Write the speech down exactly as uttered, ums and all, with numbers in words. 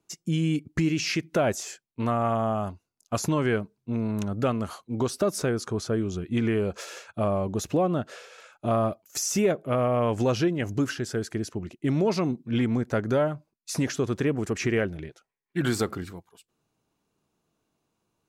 и пересчитать на основе данных Госстат Советского Союза или э, Госплана э, все э, вложения в бывшие Советские Республики. И можем ли мы тогда с них что-то требовать? Вообще реально ли это? Или закрыть вопрос.